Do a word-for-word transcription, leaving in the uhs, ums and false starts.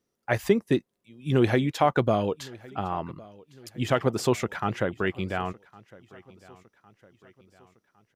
I think that, you know, how you talk about, um, you talked about the social contract breaking down.